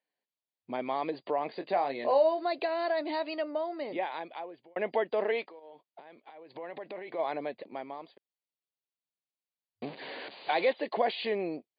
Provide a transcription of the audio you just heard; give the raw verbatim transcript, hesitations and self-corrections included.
My mom is Bronx Italian. Oh, my God, I'm having a moment. Yeah, I'm, I was born in Puerto Rico. I'm, I was born in Puerto Rico, and I'm a, my mom's... I guess the question